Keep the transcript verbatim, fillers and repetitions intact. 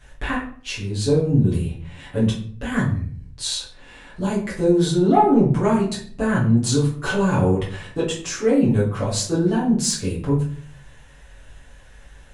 patches only, and bands, like those long bright bands of cloud that train across the landscape of